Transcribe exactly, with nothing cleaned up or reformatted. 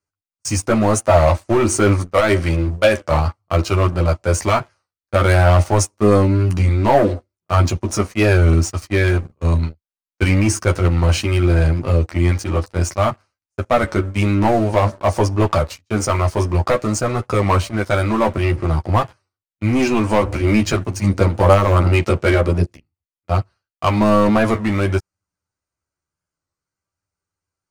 sistemul ăsta full self-driving, beta, al celor de la Tesla, care a fost, din nou, a început să fie, să fie um, trimis către mașinile uh, clienților Tesla, se pare că din nou a, a fost blocat. Și ce înseamnă a fost blocat? Înseamnă că mașinile care nu l-au primit până acum, nici nu-l vor primi, cel puțin temporar, o anumită perioadă de timp. Da? Am uh, mai vorbit noi de